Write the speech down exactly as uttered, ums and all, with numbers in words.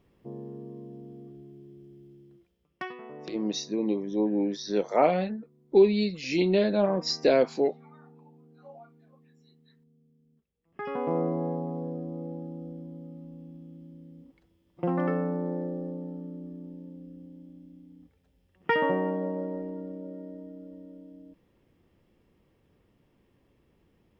Times d unebdu n uzɣal ur yi-ǧǧin ara ad steɛfuɣ.